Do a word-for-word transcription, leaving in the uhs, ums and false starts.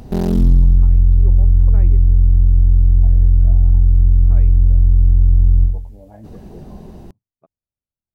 近ほんとないです。あれですか。はい。僕もないんですけど。